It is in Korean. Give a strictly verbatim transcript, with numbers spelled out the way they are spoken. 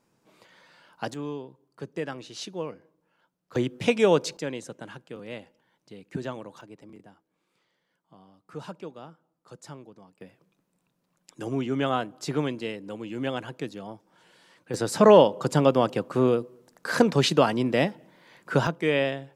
아주 그때 당시 시골 거의 폐교 직전에 있었던 학교에 이제 교장으로 가게 됩니다. 어, 그 학교가 거창고등학교예요. 너무 유명한, 지금은 이제 너무 유명한 학교죠. 그래서 서로 거창고등학교, 그 큰 도시도 아닌데 그 학교에